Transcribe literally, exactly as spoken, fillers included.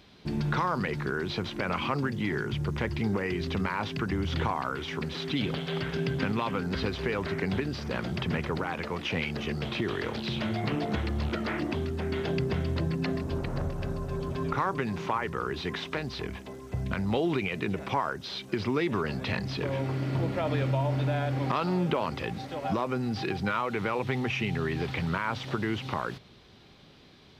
Car makers have spent a hundred years perfecting ways to mass-produce cars from steel, and Lovins has failed to convince them to make a radical change in materials. Carbon fiber is expensive, and molding it into parts is labor-intensive. We'll probably evolve to that. Undaunted, Lovins is now developing machinery that can mass-produce parts